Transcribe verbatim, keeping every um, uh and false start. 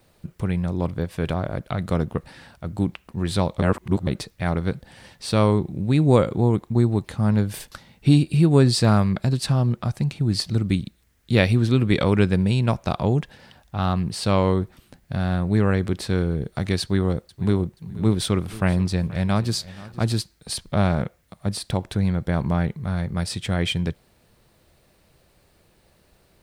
put in a lot of effort. I I got a a good result out of it. So we were we were kind of he he was um at the time I think he was a little bit yeah he was a little bit older than me, not that old. Um, so uh, we were able to I guess we were we were we were sort of friends, and, and I just I just uh, I just talked to him about my my, my situation that.